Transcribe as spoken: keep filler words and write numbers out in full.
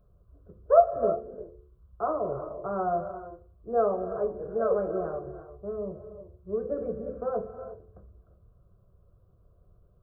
Oh, uh, no, I, not right now. Oh, we're gonna be defrosted.